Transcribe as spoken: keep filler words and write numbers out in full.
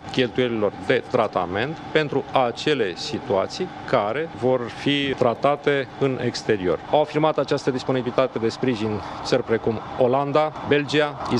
cheltuielilor de tratament pentru acele situații care vor fi tratate în exterior. Au afirmat această disponibilitate de sprijin țări precum Olanda, Belgia, Israel,